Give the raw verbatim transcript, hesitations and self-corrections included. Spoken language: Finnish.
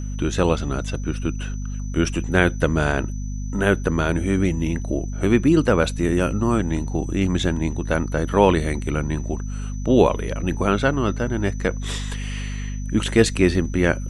sellaisena, että sä pystyt, pystyt näyttämään, näyttämään hyvin, niin kuin, hyvin viltävästi ja noin niin kuin ihmisen niin kuin tämän, tai roolihenkilön niin kuin puolia. Niin kuin hän sanoi, että hänen ehkä yksi keskeisimpiä